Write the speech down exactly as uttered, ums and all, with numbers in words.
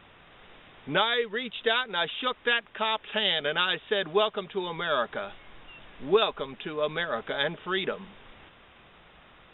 And I reached out and I shook that cop's hand and I said, welcome to America. Welcome to America and freedom.